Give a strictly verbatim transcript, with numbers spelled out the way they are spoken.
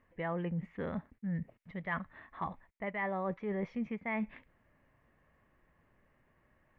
不要吝啬。嗯，就这样，好，拜拜咯，记得星期三